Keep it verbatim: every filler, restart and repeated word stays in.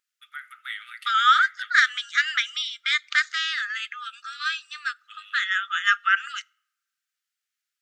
Có, tức là mình ăn bánh mì pate ở lề đường thôi, nhưng mà cũng không phải là gọi là quán nổi